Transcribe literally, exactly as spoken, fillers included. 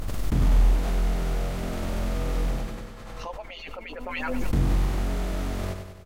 เขาก็มีเขามีเขามีทั้ง